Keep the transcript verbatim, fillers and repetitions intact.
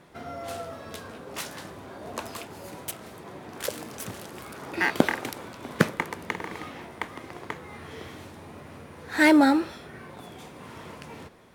Hi, Mom.